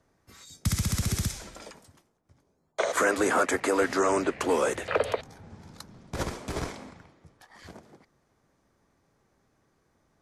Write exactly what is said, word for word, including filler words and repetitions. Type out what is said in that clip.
Friendly hunter-killer drone deployed.